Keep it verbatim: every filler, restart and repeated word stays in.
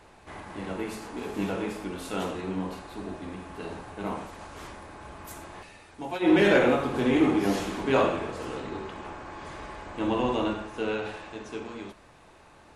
ja teist, neljateistkümnes sajandi ei olnud sugugi mitte erand. Ma panin meelega natukene ilukirjanduslikku pealkirja sellele jutule ja ma loodan, et, et see põhjus